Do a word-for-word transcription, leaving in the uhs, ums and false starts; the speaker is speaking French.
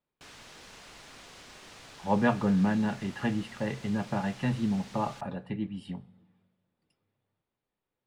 Robert Goldman est très discret et n'apparaît quasiment pas à la télévision.